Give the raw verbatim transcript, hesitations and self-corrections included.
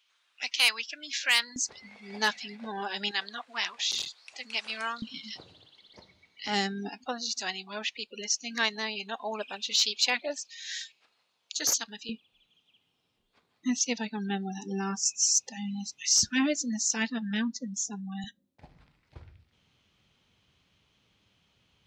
Okay, we can be friends, but nothing more. I mean, I'm not Welsh. Don't get me wrong here. Um, apologies to any Welsh people listening. I know you're not all a bunch of sheep shaggers. Just some of you. Let's see if I can remember where that last stone is. I swear it's in the side of a mountain somewhere.